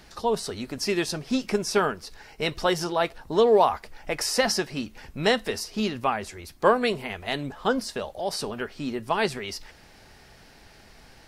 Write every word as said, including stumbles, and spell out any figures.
Closely, you can see there's some heat concerns in places like Little Rock, excessive heat, Memphis, heat advisories, Birmingham and Huntsville also under heat advisories.